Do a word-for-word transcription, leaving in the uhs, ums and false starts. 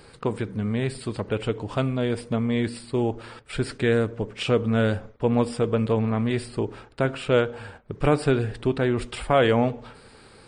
Wszystko w jednym miejscu, zaplecze kuchenne jest na miejscu, wszystkie potrzebne pomoce będą na miejscu. Także prace tutaj już trwają.